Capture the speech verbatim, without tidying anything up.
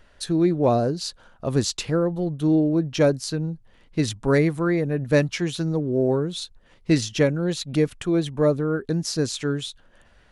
who he was, of his terrible duel with Judson, his bravery and adventures in the wars, his generous gift to his brother and sisters,